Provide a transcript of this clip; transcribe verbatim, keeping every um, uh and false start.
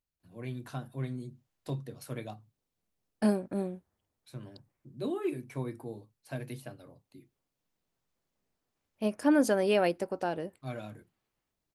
俺にか、俺にとってはそれが、うんうん。その、どういう教育をされてきたんだろうっていう。え、彼女の家は行ったことある？あるある。